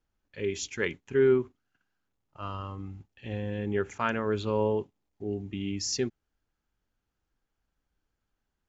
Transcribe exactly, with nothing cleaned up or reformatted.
a straight through, um, and your final result will be simple.